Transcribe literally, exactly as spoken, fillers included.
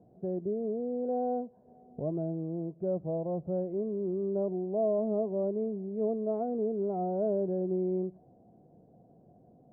سبيلا ومن كفر فإن الله غني عن العالمين